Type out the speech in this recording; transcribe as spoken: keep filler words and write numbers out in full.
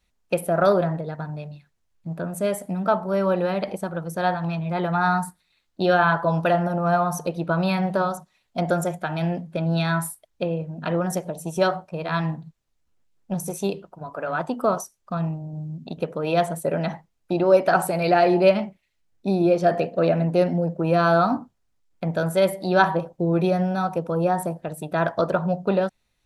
que cerró durante la pandemia. Entonces nunca pude volver, esa profesora también era lo más, iba comprando nuevos equipamientos, entonces también tenías eh, algunos ejercicios que eran, no sé si como acrobáticos, con, y que podías hacer unas piruetas en el aire, y ella te, obviamente muy cuidado, entonces ibas descubriendo que podías ejercitar otros músculos